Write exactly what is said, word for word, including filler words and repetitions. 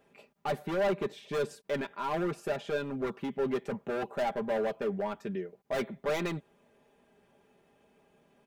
I feel like it's just an hour session where people get to bull crap about what they want to do. Like, Brandon